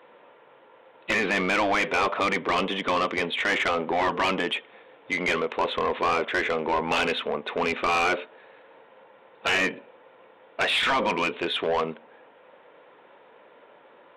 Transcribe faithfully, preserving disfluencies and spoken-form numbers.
It is a middleweight bout. Cody Brundage going up against Tresean Gore. Brundage, you can get him at plus one oh five. Tresean Gore minus one twenty-five. I I struggled with this one.